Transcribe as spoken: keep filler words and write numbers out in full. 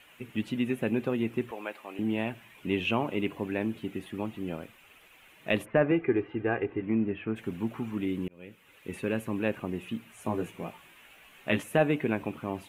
Il utilisait sa notoriété pour mettre en lumière les gens et les problèmes qui étaient souvent ignorés. Elle savait que le sida était l'une des choses que beaucoup voulaient ignorer, et cela semblait être un défi sans espoir. Elle savait que l'incompréhension